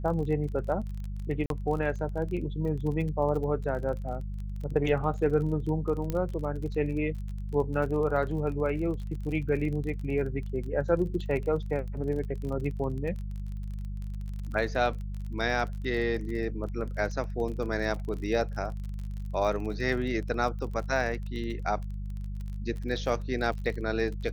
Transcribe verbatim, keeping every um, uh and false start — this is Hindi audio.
था मुझे नहीं पता, लेकिन वो फ़ोन ऐसा था कि उसमें ज़ूमिंग पावर बहुत ज़्यादा था। मतलब यहाँ से अगर मैं ज़ूम करूँगा तो मान के चलिए वो अपना जो राजू हलवाई है उसकी पूरी गली मुझे क्लियर दिखेगी। ऐसा भी कुछ है क्या उस कैमरे में, टेक्नोलॉजी फ़ोन में? भाई साहब, मैं आपके लिए मतलब ऐसा फोन तो मैंने आपको दिया था। और मुझे भी इतना तो पता है कि आप जितने शौकीन आप टेक्नोलॉजी